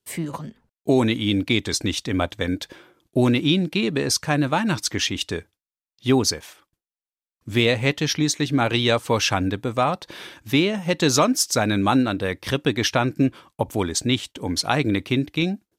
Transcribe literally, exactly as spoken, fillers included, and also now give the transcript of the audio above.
führen. Ohne ihn geht es nicht im Advent. Ohne ihn gäbe es keine Weihnachtsgeschichte. Josef. Wer hätte schließlich Maria vor Schande bewahrt? Wer hätte sonst seinen Mann an der Krippe gestanden, obwohl es nicht ums eigene Kind ging?